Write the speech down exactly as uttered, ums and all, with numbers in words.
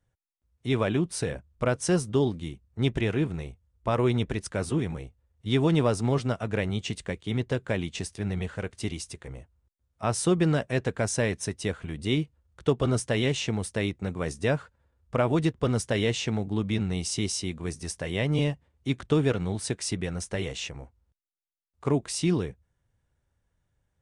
Эволюция – процесс долгий, непрерывный, порой непредсказуемый, его невозможно ограничить какими-то количественными характеристиками. Особенно это касается тех людей, кто по-настоящему стоит на гвоздях, проводит по-настоящему глубинные сессии гвоздистояния и кто вернулся к себе настоящему. Круг силы.